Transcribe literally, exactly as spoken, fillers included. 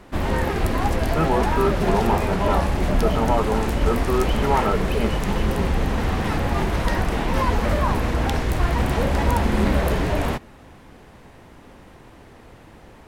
菲博斯古罗马神像在神话中哲斯希望的女性神迹。